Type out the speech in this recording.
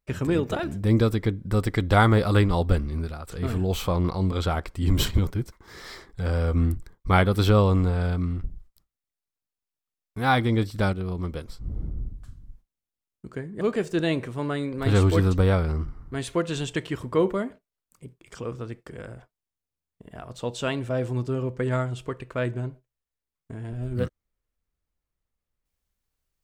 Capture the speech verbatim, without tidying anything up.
gemiddeld uit. Ik denk dat ik, er, dat ik er daarmee alleen al ben, inderdaad. Even oh, ja. los van andere zaken die je misschien nog doet. Um, maar dat is wel een... Um, ja, ik denk dat je daar er wel mee bent. Oké. Okay. Ik heb ook even te denken van mijn, mijn dus sport... Hoe zit dat bij jou dan? Mijn sport is een stukje goedkoper. Ik, ik geloof dat ik... Uh, ja, wat zal het zijn? vijfhonderd euro per jaar aan sporten kwijt ben. Uh,